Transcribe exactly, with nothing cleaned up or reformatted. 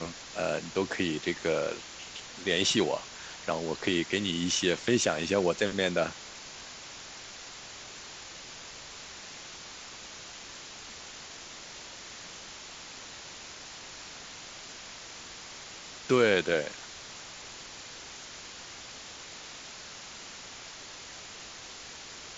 呃，你都可以这个联系我，然后我可以给你一些分享一些我这边的。对对。